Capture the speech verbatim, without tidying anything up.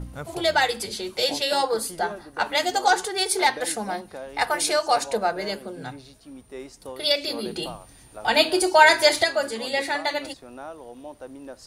ফুলে বাড়িছে সেই সেই অবস্থা। আপনাকে তো কষ্ট দিয়েছিল একটা সময়, এখন সেও কষ্ট পাবে। দেখুন না, ক্রিয়েটিভিটি, অনেক কিছু করার চেষ্টা করছে রিলেশনটাকে ঠিক